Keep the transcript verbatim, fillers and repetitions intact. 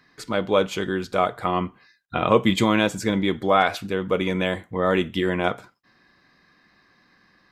my blood sugars dot com. I uh, hope you join us. It's going to be a blast with everybody in there. We're already gearing up.